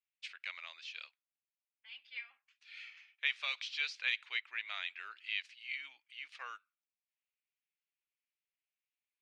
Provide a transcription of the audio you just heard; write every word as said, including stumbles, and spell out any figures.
Thanks for coming on the show. Thank you. Hey, folks, just a quick reminder. If you, you've heard